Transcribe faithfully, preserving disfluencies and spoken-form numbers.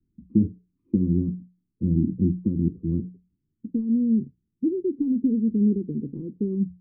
just showing up and, and starting to work. So, I mean, this is just kind of crazy for me to think about. So